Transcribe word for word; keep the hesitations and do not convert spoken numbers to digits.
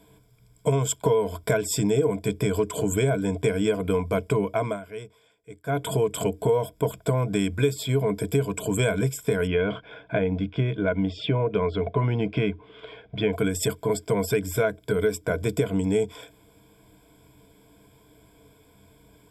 Onze corps calcinés ont été retrouvés à l'intérieur d'un bateau amarré et quatre autres corps portant des blessures ont été retrouvés à l'extérieur, a indiqué la mission dans un communiqué. Bien que les circonstances exactes restent à déterminer,